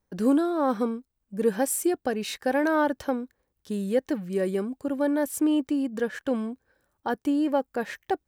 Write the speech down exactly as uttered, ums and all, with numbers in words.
अधुना अहं गृहस्य परिष्करणार्थं कियत् व्ययं कुर्वन् अस्मीति द्रष्टुम् अतीव कष्टप्।